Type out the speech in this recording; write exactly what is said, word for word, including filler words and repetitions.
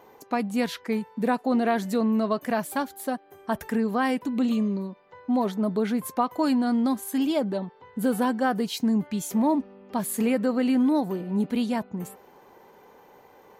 с поддержкой драконорожденного красавца открывает блинную. Можно бы жить спокойно, но следом за загадочным письмом последовали новые неприятности.